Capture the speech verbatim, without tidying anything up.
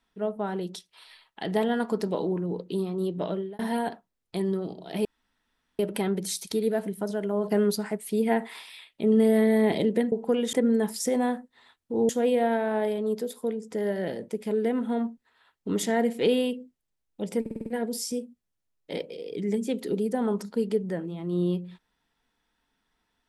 برافو عليكي. ده اللي انا كنت بقوله، يعني بقول لها انه هي كانت بتشتكي لي بقى في الفترة اللي هو كان مصاحب فيها ان البنت وكل شيء من نفسنا، وشوية يعني تدخل ت- تكلمهم ومش عارف ايه. قلت لها بصي، اللي انتي بتقوليه ده منطقي جدا، يعني